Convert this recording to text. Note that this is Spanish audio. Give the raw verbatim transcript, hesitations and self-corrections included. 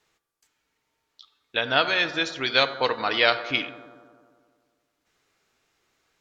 La nave es destruida por Maria Hill.